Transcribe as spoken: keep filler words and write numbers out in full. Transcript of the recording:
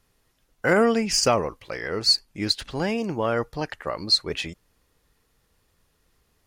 Early sarod players used plain wire plectrums which